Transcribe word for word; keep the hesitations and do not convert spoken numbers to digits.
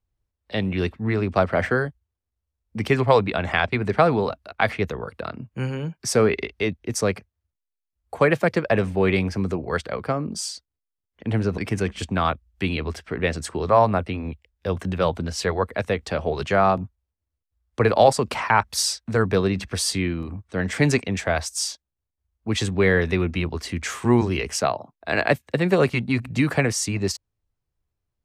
and you like really apply pressure, the kids will probably be unhappy, but they probably will actually get their work done. Mm-hmm. So it, it it's like quite effective at avoiding some of the worst outcomes in terms of the kids like just not being able to advance at school at all, not being able to develop the necessary work ethic to hold a job. But it also caps their ability to pursue their intrinsic interests, which is where they would be able to truly excel. And I, I think that like you, you do kind of see this